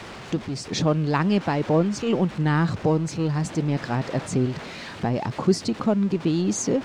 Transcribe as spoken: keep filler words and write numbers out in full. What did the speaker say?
Du bist schon lange bei Bonsel und nach Bonsel hast du mir gerade erzählt, bei Akustikon gewesen.